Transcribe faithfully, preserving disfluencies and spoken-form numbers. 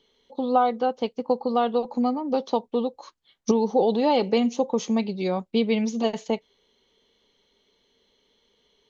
Okullarda, teknik okullarda okumanın böyle topluluk ruhu oluyor ya benim çok hoşuma gidiyor. Birbirimizi destek